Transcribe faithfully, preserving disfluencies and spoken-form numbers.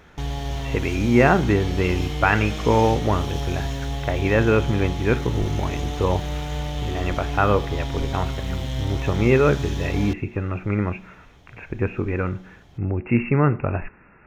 se veía desde el pánico, bueno, desde las caídas de dos mil veintidós, que hubo un momento el año pasado que ya publicamos que había mucho miedo, y desde ahí se hicieron unos mínimos, los precios subieron muchísimo en todas las